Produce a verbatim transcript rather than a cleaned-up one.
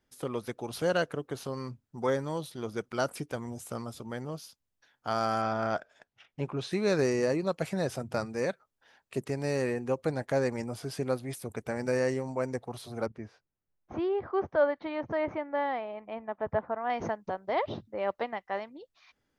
Esto, los de Coursera creo que son buenos, los de Platzi también están más o menos. Ah, inclusive de, hay una página de Santander que tiene el de Open Academy, no sé si lo has visto, que también de ahí hay un buen de cursos gratis. Sí, justo, de hecho yo estoy haciendo en, en la plataforma de Santander, de Open Academy,